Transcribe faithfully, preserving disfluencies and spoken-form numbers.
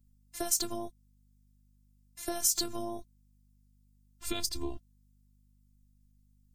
Festival. Festival. Festival.